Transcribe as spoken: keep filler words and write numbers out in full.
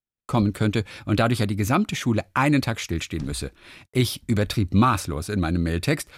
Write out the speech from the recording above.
kommen könnte und dadurch ja die gesamte Schule einen Tag stillstehen müsse. Ich übertrieb maßlos in meinem Mailtext